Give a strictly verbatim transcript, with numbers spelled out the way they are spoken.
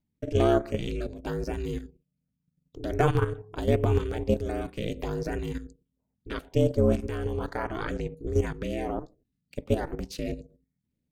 loyo ki i lobo Tanzania. Dodoma aye boma madit loyo ki i Tanzania, dok tye ki weg dano makato alip mia abiro ki piro abicel.